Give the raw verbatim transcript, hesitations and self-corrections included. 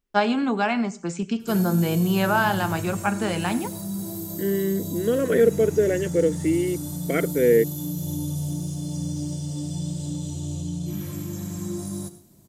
¿Hay un lugar en específico en donde nieva la mayor parte del año? Mm, no la mayor parte del año, pero sí parte de